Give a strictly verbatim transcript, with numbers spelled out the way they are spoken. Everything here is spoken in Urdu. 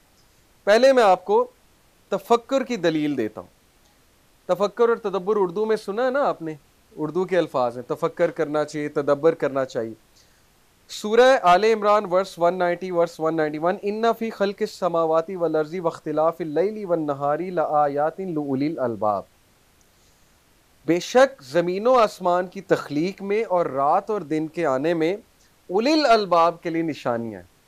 پہلے میں آپ کو تفکر کی دلیل دیتا ہوں. تفکر اور تدبر اردو میں سنا ہے نا آپ نے, اردو کے الفاظ ہیں, تفکر کرنا چاہیے, تدبر کرنا چاہیے. سورہ آل عمران ورس ون نائنٹی ورس ون نائنٹی ون, ان فی خلق السماوات والارض واختلاف اللیل والنہار لآیات لأولی الالباب, بے شک زمین و آسمان کی تخلیق میں اور رات اور دن کے آنے میں اولی الالباب کے لیے نشانیاں ہیں.